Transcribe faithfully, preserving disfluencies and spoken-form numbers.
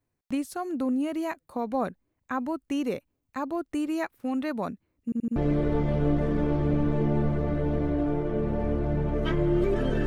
ᱫᱤᱥᱚᱢ ᱫᱩᱱᱤᱭᱟᱹ ᱨᱮᱭᱟᱜ ᱠᱷᱚᱵᱚᱨ ᱟᱵᱚ ᱛᱤᱨᱮ ᱟᱵᱚ ᱛᱤ ᱨᱮᱭᱟᱜ ᱯᱷᱳᱱ ᱨᱮᱵᱚᱱ